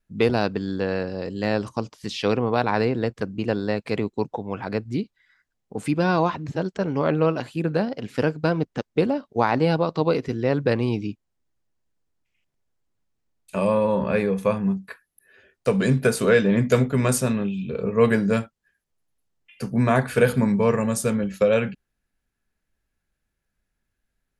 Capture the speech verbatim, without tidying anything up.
بيلعب ال- اللي هي خلطة الشاورما بقى العادية، اللي هي التتبيلة اللي هي كاري وكركم والحاجات دي. وفي بقى واحدة ثالثة، النوع اللي هو الأخير ده، الفراخ بقى متبلة وعليها بقى طبقة اللي هي البانيه دي. اه ايوه فاهمك. طب انت سؤال، يعني انت ممكن مثلا ال- الراجل ده تكون معاك فراخ من بره مثلا من الفرارجي